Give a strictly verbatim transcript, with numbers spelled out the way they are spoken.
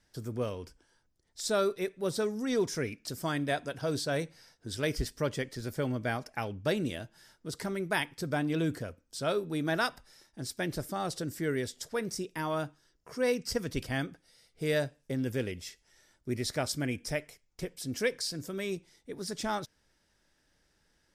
to the world. So it was a real treat to find out that Jose, whose latest project is a film about Albania, was coming back to Banja Luka. So we met up and spent a fast and furious twenty-hour creativity camp here in the village. We discussed many tech tips and tricks, and for me, it was a chance